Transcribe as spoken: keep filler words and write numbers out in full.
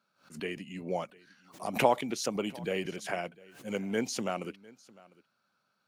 day that you want. I'm talking to somebody today that has had an immense amount of the